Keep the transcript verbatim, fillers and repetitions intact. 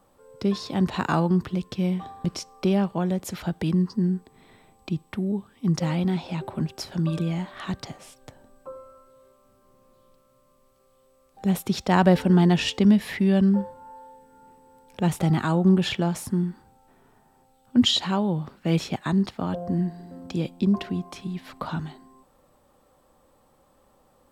dich ein paar Augenblicke mit der Rolle zu verbinden, die du in deiner Herkunftsfamilie hattest. Lass dich dabei von meiner Stimme führen, lass deine Augen geschlossen und schau, welche Antworten dir intuitiv kommen.